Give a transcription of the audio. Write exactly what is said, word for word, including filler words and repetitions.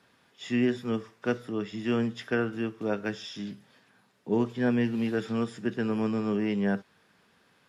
主イエスの復活を非常に力強く明かし、大きな恵みがそのすべてのものの上にあった。